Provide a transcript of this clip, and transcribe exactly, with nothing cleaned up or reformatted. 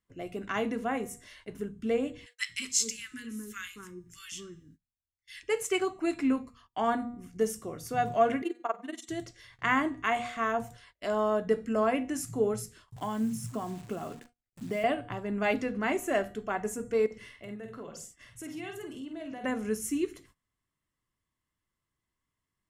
like an iDevice. It will play the H T M L five version. Let's take a quick look on this course. So I've already published it and I have uh, deployed this course on SCORM Cloud. There, I've invited myself to participate in the course. So here's an email that I've received.